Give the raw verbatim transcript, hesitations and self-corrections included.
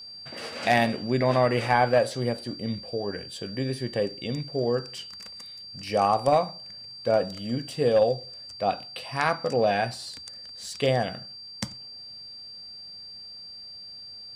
and we don't already have that, so we have to import it. So to do this, we type import java.util.capital S scanner.